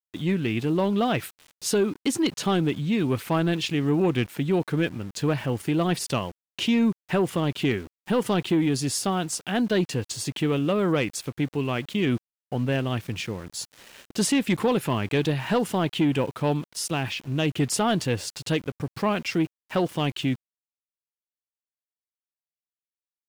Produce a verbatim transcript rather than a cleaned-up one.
that you lead a long life. So isn't it time that you were financially rewarded for your commitment to a healthy lifestyle? Q Health I Q. Health I Q uses science and data to secure lower rates for people like you on their life insurance. To see if you qualify, go to healthiq.com slash naked scientist to take the proprietary Health I Q